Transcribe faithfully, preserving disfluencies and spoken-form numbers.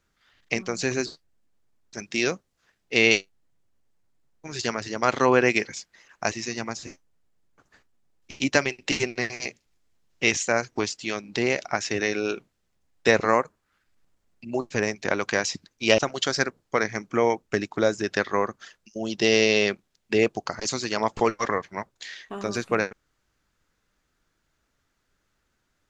Entonces, es sentido. Eh, ¿Cómo se llama? Se llama Robert Eggers. Así se llama. ese- Y también tiene esta cuestión de hacer el terror muy diferente a lo que hacen. Y gusta mucho hacer, por ejemplo, películas de terror muy de, de época. Eso se llama folk horror, ¿no? Ah, Entonces, ok. por ejemplo,